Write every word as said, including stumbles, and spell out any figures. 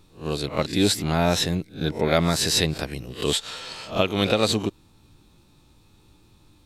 los del partido estimadas en el programa sesenta minutos. Al comentar la